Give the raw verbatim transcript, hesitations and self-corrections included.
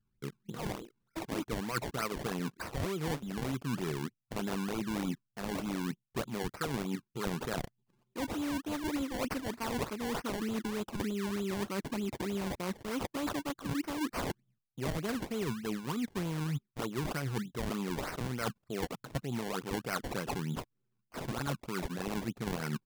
So Mark Scott was saying, always what you know you can do, and then maybe as you get more training, it'll get. If you give any words of advice for those who are maybe attending over twenty twenty as their first place of a conference? Yeah, I gotta say, the one thing I wish I had done was sign up for a couple more workout sessions. Sign up for as many as we can,